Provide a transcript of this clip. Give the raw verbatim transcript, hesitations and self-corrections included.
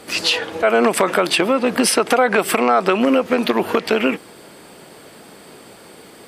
care nu fac altceva decât să tragă frâna de mână pentru hotărâri